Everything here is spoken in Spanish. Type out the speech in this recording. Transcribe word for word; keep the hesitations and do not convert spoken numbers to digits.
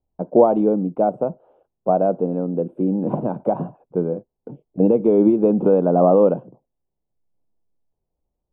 acuario en mi casa para tener un delfín acá. Entonces, tendría que vivir dentro de la lavadora.